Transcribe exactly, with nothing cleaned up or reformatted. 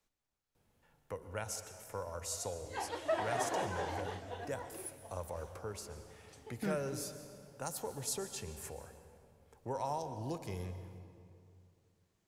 but rest for our souls, rest in the very depth of our person, because that's what we're searching for. We're all looking